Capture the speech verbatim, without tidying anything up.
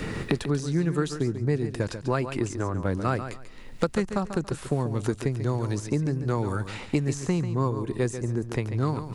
It was universally admitted that like is known by like, but they thought that the form of the thing known is in the knower in the same mode as in the thing known.